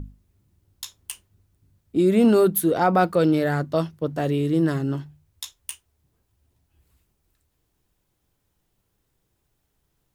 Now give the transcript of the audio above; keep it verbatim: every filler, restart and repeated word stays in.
iri na otu agbakọnyere atọ pụtara iri na anọ.